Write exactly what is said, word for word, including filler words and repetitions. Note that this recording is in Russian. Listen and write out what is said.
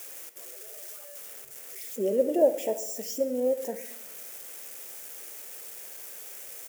Я люблю общаться со всеми это